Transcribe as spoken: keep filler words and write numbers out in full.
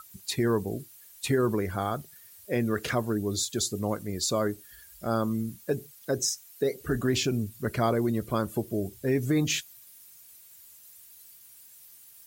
terrible, terribly hard, and recovery was just a nightmare. So um, it, it's that progression, Ricardo, when you're playing football. Eventually,